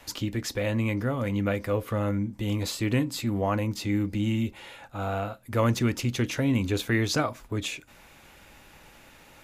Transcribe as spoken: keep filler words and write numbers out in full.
Just keep expanding and growing. You might go from being a student to wanting to be uh, go into a teacher training just for yourself, which